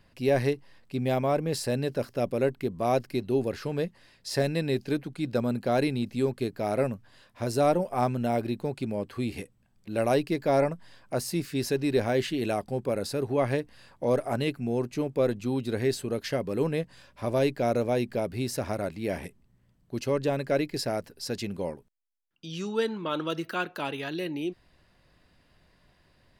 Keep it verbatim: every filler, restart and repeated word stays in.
کیا ہے کہ میانمار میں سینیہ تختہ پلٹ کے بعد کے دو वर्षों میں سینیہ نیترتو کی دمنکاری نیتیوں کے کارن ہزاروں عام ناگرکوں کی موت ہوئی ہے۔ لڑائی کے کارن اسی فیصدی رہائشی علاقوں پر اثر ہوا ہے اور انیک مورچوں پر جوجھ رہے سرکشا بلوں نے ہوائی کارروائی کا بھی سہارا لیا ہے۔ کچھ اور جانکاری کے ساتھ سچن گوڑ۔ یو این مانوادھیکار کاریالیہ نے